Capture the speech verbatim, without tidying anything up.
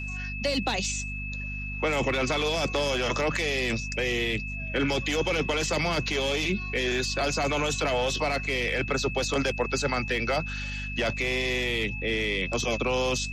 del país. Bueno, cordial saludo a todos. Yo creo que eh, el motivo por el cual estamos aquí hoy es alzando nuestra voz para que el presupuesto del deporte se mantenga, ya que eh, nosotros